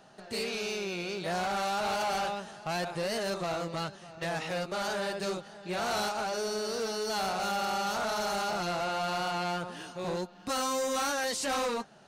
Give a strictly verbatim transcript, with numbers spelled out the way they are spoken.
أدغم نحمد يا الله حبا وشوقا